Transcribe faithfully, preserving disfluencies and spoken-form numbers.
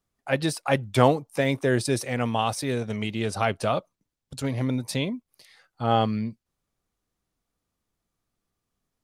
I just, I don't think there's this animosity that the media is hyped up between him and the team. Um,